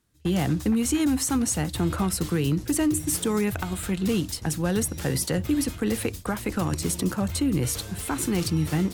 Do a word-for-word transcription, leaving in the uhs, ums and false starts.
p m, the Museum of Somerset on Castle Green presents the story of Alfred Leet. As well as the poster, he was a prolific graphic artist and cartoonist, a fascinating event